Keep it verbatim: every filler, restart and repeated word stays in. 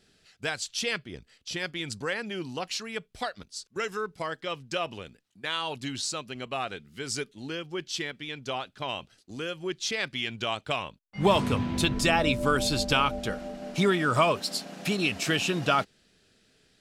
That's Champion. Champion's brand new luxury apartments. River Park of Dublin. Now do something about it. Visit live with champion dot com. live with champion dot com. Welcome to Daddy versus Doctor. Here are your hosts, pediatrician Doctor